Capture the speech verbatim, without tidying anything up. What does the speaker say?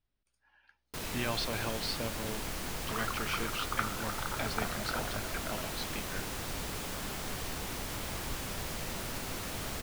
He also held several directorships and worked as a consultant and public speaker.